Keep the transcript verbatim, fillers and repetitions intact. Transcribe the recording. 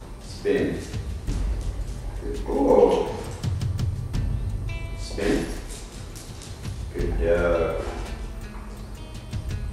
spin, good boy, spin, good job.